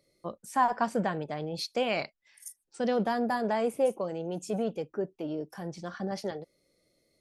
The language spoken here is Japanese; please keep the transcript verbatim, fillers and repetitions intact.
サーカス団みたいにして、それをだんだん大成功に導いていくっていう感じの話なんです。